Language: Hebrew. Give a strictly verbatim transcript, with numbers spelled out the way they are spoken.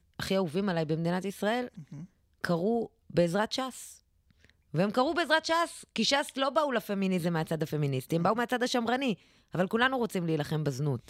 הכי אהובים עליי במדינת ישראל, קרו בעזרת ש"ס. והם קרו בעזרת ש"ס, כי ש"ס לא באו לפמיניזם מהצד הפמיניסטי, הם באו מהצד השמרני, אבל כולנו רוצים להילחם בזנות.